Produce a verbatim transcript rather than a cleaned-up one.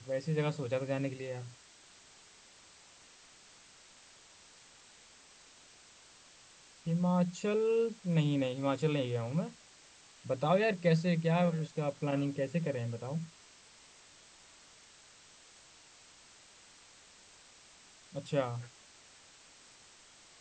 वैसी जगह सोचा था जाने के लिए यार। हिमाचल? नहीं नहीं, हिमाचल नहीं गया हूँ मैं। बताओ यार, कैसे क्या उसका प्लानिंग कैसे करें, बताओ। अच्छा।